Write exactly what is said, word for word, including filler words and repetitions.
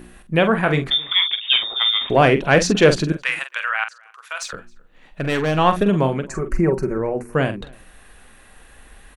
Never having light, I suggested that they had better ask the professor, and they ran off in a moment to appeal to their old friend.